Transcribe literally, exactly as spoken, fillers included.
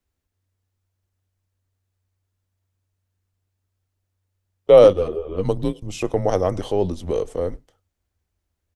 لا لا لا لا، ماكدونالدز مش رقم واحد عندي خالص بقى، فاهم.